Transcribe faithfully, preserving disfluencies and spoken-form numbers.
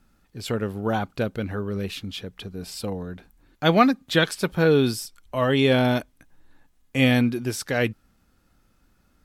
is sort of wrapped up in her relationship to this sword. I want to juxtapose Arya and this guy